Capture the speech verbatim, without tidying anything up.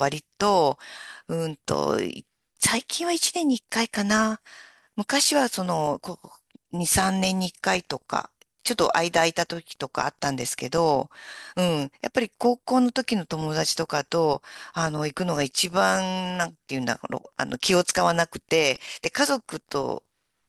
割と、うんと、い最近はいちねんにいっかいかな。昔はその、こうに、さんねんにいっかいとか、ちょっと間空いた時とかあったんですけど、うん。やっぱり高校の時の友達とかと、あの、行くのが一番、なんていうんだろう、あの、気を使わなくて、で、家族と